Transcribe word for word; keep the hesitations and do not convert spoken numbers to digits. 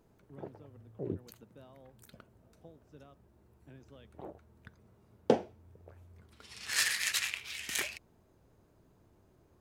runs over to the corner with the bell, holds it up, and is like...